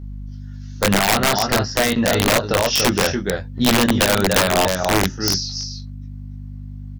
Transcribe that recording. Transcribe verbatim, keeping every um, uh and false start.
Bananas contain a lot of sugar, even though they are fruits.